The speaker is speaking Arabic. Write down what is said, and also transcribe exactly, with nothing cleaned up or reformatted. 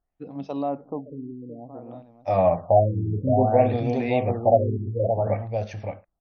ما شاء الله توب في الافلام. اه، فالاتنين دول برضه دول ايه، بتفرج بتفرج اروح بقى تشوف رأيك.